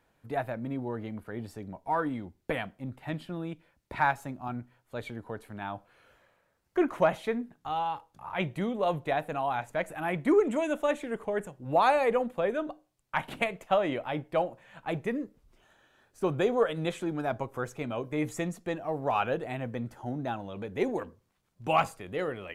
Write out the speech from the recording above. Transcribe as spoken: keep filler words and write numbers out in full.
At that mini wargaming for Age of Sigmar, are you, bam, intentionally passing on Fleshlighter Courts for now? Good question. Uh, I do love death in all aspects, and I do enjoy the Fleshlighter Courts. Why I don't play them, I can't tell you. I don't, I didn't, so they were initially, when that book first came out, they've since been eroded and have been toned down a little bit. They were busted. They were like